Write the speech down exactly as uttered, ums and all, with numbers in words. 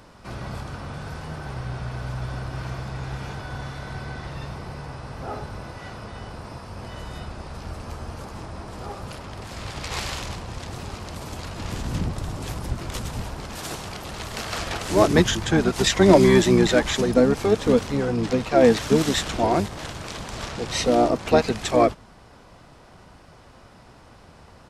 I might mention too that the string I'm using is actually, they refer to it here in V K as builder's twine. It's uh, a plaited type